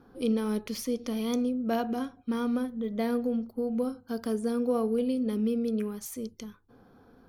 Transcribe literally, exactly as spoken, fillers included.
ina watu sita, yaani baba, mama, dadangu mkubwa, kaka zangu wawili na mimi ni wa sita.